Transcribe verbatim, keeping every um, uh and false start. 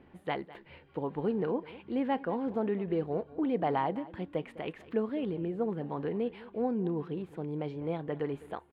Alpes. Pour Bruno, les vacances dans le Luberon ou les balades, prétexte à explorer les maisons abandonnées, ont nourri son imaginaire d'adolescent.